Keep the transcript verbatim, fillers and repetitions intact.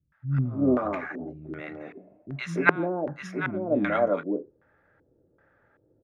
Oh, Okay, man. It's It's not not it's it's not a not a matter of matter of what. what